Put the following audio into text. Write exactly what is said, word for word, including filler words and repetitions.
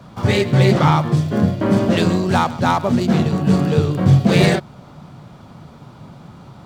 Play, play, bop. Loo, lop, dop, a bleepy, loo, loo, loo. Well.